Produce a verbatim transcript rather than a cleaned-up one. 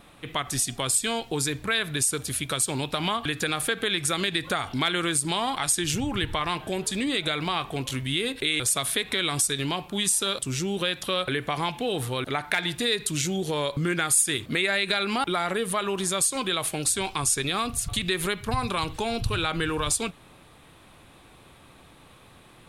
et participation aux épreuves de certification, notamment le TENAFEP et l'examen d'État. Malheureusement, à ce jour, les parents continuent également à contribuer et ça fait que l'enseignement puisse toujours être les parents pauvres. La qualité est toujours menacée. Mais il y a également la revalorisation de la fonction enseignante qui devrait prendre en compte l'amélioration